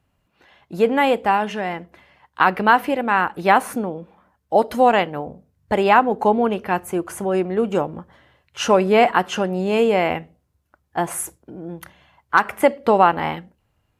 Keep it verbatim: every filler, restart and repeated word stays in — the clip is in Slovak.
Jedna je tá, že ak má firma jasnú, otvorenú, priamu komunikáciu k svojim ľuďom, čo je a čo nie je akceptované